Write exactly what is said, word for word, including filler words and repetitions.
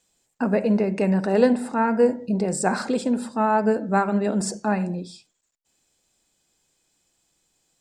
Aber in der generellen Frage, in der sachlichen Frage waren wir uns einig.